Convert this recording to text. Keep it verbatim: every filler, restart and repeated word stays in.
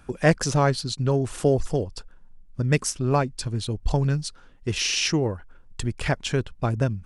who exercises no forethought, but makes light of his opponents, is sure to be captured by them.